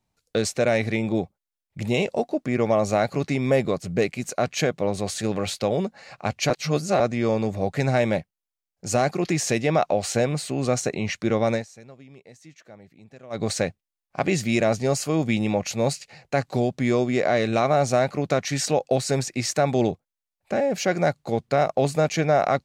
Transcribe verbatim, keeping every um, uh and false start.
Österreichringu. K nej okupíroval zákruty Megoc, Bekic a Chapel zo Silverstone a Chatsworth stadiónu v Hockenheime. Zákruty sedem a osem sú zase inšpirované senovými esičkami v Interlagose. Aby zvýraznil svoju výnimočnosť, tak kópiou je aj ľavá zákruta číslo osem z Istanbulu. Tá je však na kota označená ako